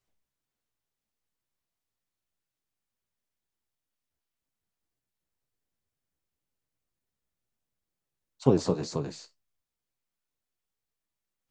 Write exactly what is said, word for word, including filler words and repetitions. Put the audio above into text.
そうです、そうです、そうです。